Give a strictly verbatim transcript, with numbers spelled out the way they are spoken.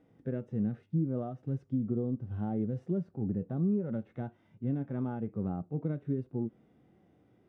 Expedici navštívila Slezský grunt v Háji ve Slezsku, kde tamní rodačka Jana Kramáriková pokračuje spolu